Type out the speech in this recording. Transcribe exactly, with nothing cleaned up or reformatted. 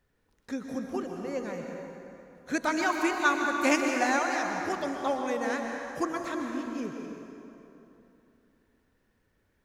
คือคุณพูดอย่างนี้ได้ยังไงคือตอนนี้ออฟฟิศเรามันจะเจ๊งอยู่แล้วเนี่ยผมพูดตรงๆเลยนะคุณมาทำอย่างนี้อีก